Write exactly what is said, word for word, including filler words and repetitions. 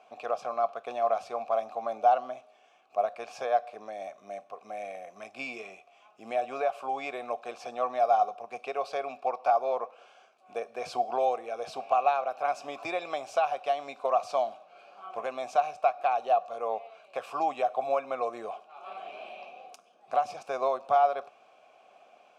Quiero hacer una pequeña oración para encomendarme, para que Él sea que me, me, me, me guíe y me ayude a fluir en lo que el Señor me ha dado, porque quiero ser un portador de, de su gloria, de su palabra, transmitir el mensaje que hay en mi corazón, porque el mensaje está acá ya, pero que fluya como Él me lo dio. Gracias te doy, Padre.